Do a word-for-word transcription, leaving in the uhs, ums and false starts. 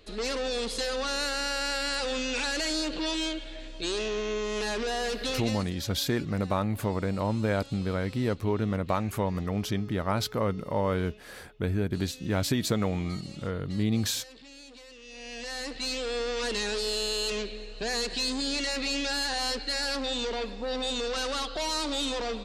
Symptomerne i sig selv. Man er bange for, hvordan omverdenen vil reagere på det. Man er bange for, at man nogensinde bliver rask. Og, og hvad hedder det? Hvis jeg har set sådan nogle øh, menings...